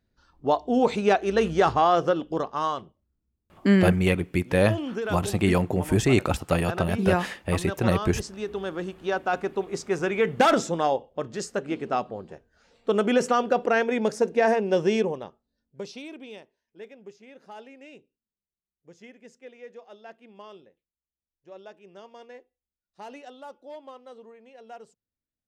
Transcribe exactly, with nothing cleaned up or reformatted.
Wa uhiya ilayya hadzal Qur'an. Mm. Tai mielipite, varsinkin jonkun fysiikasta tai jotain, että ei sitten ei pysty. तो नबी इस्लाम का primary मकसद क्या है? नज़ीर होना। बशीर भी हैं, लेकिन बशीर खाली नहीं। बशीर किसके लिए? जो अल्लाह की मान ले, जो अल्लाह की ना माने। खाली अल्लाह को मानना जरूरी नहीं, अल्लाह